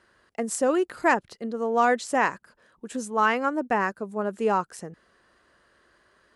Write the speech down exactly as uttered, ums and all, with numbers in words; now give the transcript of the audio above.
And so he crept into the large sack, which was lying on the back of one of the oxen.